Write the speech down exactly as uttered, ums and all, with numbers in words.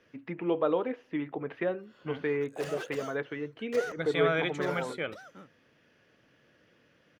títulos valores, civil comercial, no sé cómo se llamará eso ya en Chile. Se llama derecho comercial.